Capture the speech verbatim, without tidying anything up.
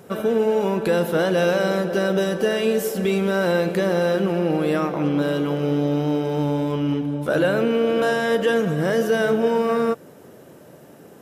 أخوك فلا تبتئس بما كانوا يعملون فلما جهزهم